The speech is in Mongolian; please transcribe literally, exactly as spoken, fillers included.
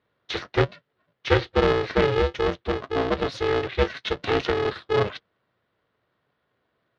жилтэд жил бүрийнхээ хийж урдах Монгол Улсын ерөнхийлөгчид таалагдмаар